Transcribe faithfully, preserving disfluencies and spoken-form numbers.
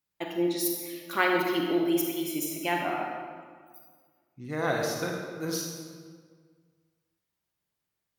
I can just kind of keep all these pieces together. Yes, that this